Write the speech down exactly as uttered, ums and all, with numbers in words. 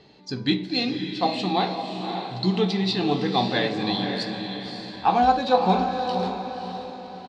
So between সবসময় দুটো জিনিসের মধ্যে কম্প্যারিজনে ইউজ। আমার হাতে যখন